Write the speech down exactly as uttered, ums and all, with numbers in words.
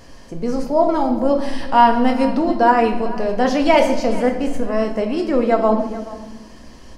Безусловно, он был а, на виду, да, и вот даже я сейчас, записывая это видео, я волнуюсь.